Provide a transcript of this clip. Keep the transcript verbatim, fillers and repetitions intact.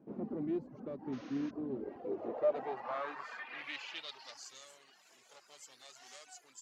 O compromisso que o Estado tem tido de cada vez mais investir na educação e proporcionar as melhores condições